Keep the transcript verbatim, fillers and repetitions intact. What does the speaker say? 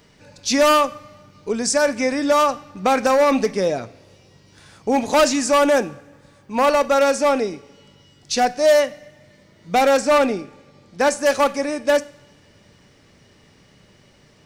چیا و لسر گریلا بردوام دکه و مخواجی زانن مالا برزانی چته برزانی دست خاکری دست